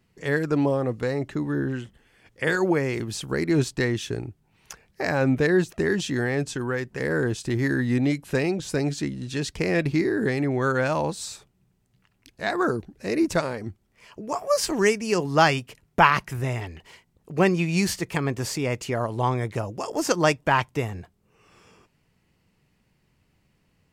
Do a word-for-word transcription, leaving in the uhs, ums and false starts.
air them on a Vancouver airwaves radio station. And there's there's your answer right there, is to hear unique things, things that you just can't hear anywhere else, ever, anytime. What was radio like back then, when you used to come into C I T R long ago? What was it like back then?